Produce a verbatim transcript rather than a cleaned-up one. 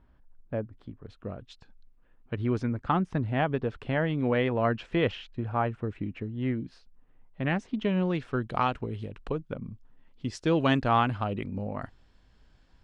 that the keepers grudged. But he was in the constant habit of carrying away large fish to hide for future use, and as he generally forgot where he had put them, he still went on hiding more.